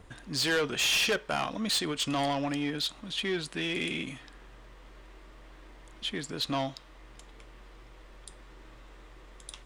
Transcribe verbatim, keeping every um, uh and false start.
zero the ship out. Let me see which null I want to use. Let's use the let's use this null.